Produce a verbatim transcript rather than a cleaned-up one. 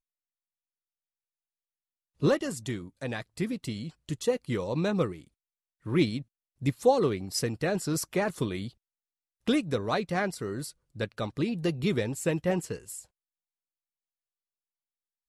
Let us do an activity to check your memory. Read the following sentences carefully. Click the right answers that complete the given sentences.